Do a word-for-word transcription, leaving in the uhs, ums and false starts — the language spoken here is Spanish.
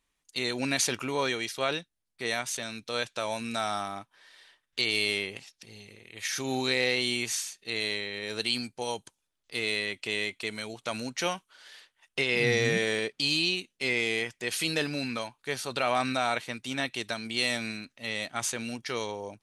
Eh, una es el Club Audiovisual, que hacen toda esta onda eh, este, shoegaze, eh, dream pop, eh, que, que me gusta mucho. Ujú. Eh, y eh, este, Fin del Mundo, que es otra banda argentina que también eh, hace mucho.